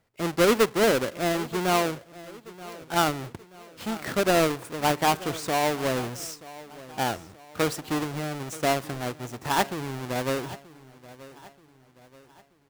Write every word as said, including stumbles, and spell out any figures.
And David did. And, you know, um, he could have, like, after Saul was um, persecuting him and stuff and, like, was attacking him and whatever,